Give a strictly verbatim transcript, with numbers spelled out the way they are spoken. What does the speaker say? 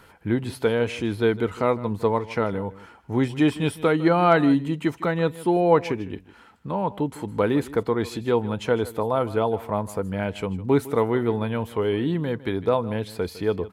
Люди, стоящие за Эберхардом, заворчали: «Вы здесь не стояли, идите в конец очереди!» Но тут футболист, который сидел в начале стола, взял у Франца мяч. Он быстро вывел на нем свое имя и передал мяч соседу.